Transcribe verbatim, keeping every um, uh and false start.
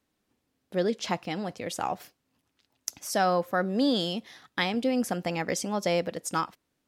really check in with yourself. So for me, I am doing something every single day, but it's not